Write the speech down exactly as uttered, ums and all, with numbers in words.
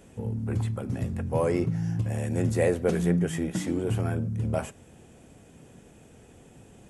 principalmente. Poi eh, nel jazz per esempio si, si usa suonare il basso